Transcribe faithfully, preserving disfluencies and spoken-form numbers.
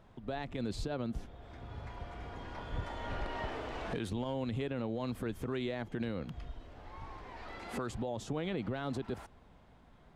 Back in the seventh. His lone hit in a one for three afternoon. First ball swinging, he grounds it to